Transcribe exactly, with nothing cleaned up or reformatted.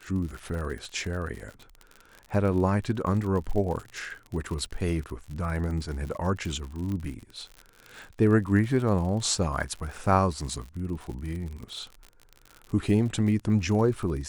through the fairy's chariot, had alighted under a porch, which was paved with diamonds and had arches of rubies. They were greeted on all sides by thousands of beautiful beings, who came to meet them joyfully,